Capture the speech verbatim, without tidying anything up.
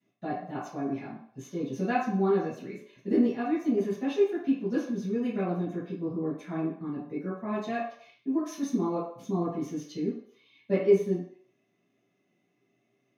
But that's why we have the stages. So that's one of the threes. But then the other thing is, especially for people, this was really relevant for people who are trying on a bigger project. It works for smaller smaller pieces too. But is the